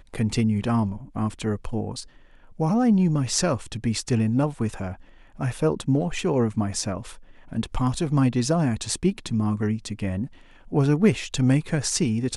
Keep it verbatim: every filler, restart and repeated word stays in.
continued Armand after a pause. While I knew myself to be still in love with her, I felt more sure of myself, and part of my desire to speak to Marguerite again was a wish to make her see that